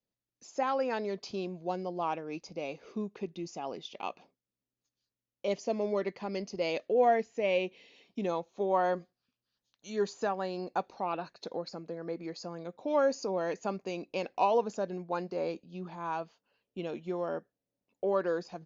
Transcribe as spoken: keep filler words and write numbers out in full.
Sally on your team won the lottery today. Who could do Sally's job? If someone were to come in today, or say, you know, for you're selling a product or something, or maybe you're selling a course or something, and all of a sudden one day you have, you know, your orders have